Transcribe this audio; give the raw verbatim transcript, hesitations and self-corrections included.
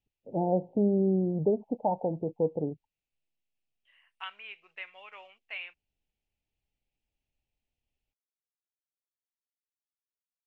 é, se identificar como pessoa preta? Amigo, demorou um tempo.